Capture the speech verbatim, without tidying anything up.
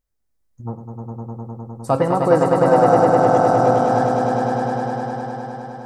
Só tem uma coisa pra